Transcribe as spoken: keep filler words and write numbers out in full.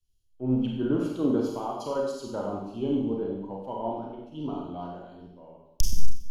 Um die Belüftung des Fahrzeugs zu garantieren, wurde im Kofferraum eine Klimaanlage eingebaut.